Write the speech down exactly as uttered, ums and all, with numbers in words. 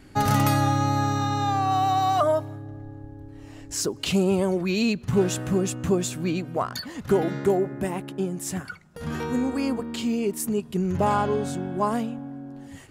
So can we push, push, push, rewind, go, go back in time when we were kids sneaking bottles of wine?